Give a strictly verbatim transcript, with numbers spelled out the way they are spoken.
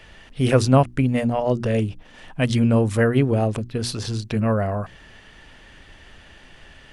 He has not been in all day, and you know very well that this is his dinner hour.